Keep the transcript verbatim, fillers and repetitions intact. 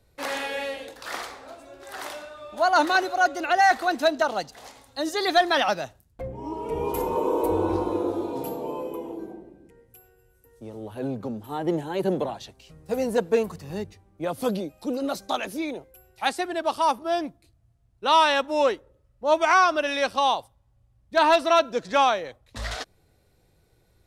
والله ماني برد عليك وانت مدرج، انزل لي في الملعبه. يلا هلقم، هذه نهايه براشك. تبي نزبينك وتهج؟ يا فقي كل الناس طالع فينا. تحسبني بخاف منك؟ لا يا ابوي، مو بعامر اللي يخاف. جهز ردك جايك.